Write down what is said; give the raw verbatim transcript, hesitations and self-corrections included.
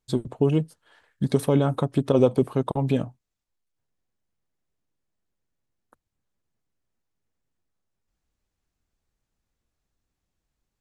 ce projet. Il te fallait un capital d'à peu près combien?